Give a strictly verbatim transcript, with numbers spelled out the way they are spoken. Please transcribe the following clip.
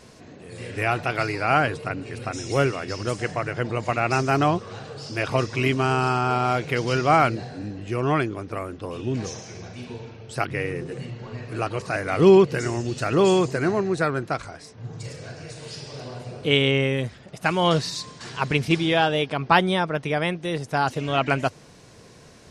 de alta calidad están, están en Huelva. Yo creo que, por ejemplo, para arándano, mejor clima que Huelva yo no lo he encontrado en todo el mundo. O sea que la Costa de la Luz, tenemos mucha luz, tenemos muchas ventajas. Eh, estamos a principio ya de campaña prácticamente, se está haciendo la plantación